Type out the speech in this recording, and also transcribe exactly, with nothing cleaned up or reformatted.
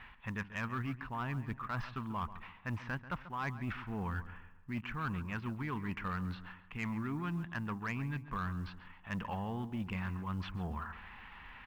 and if ever he climbed the crest of luck, and set the flag before, returning as a wheel returns, came ruin and the rain that burns, and all began once more.